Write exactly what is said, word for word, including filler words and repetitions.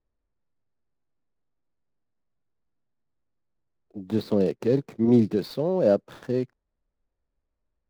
deux cents et quelques, mille deux cents, et après